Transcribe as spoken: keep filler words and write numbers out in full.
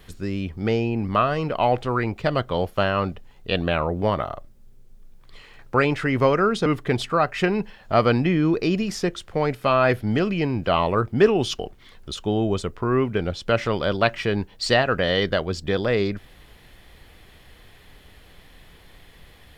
the main mind-altering chemical found in marijuana. Braintree voters approved construction of a new eighty-six point five million dollars middle school. The school was approved in a special election Saturday that was delayed.